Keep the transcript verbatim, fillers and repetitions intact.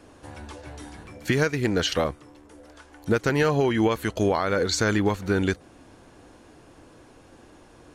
في هذه النشرة: نتنياهو يوافق على إرسال وفد للتنظيم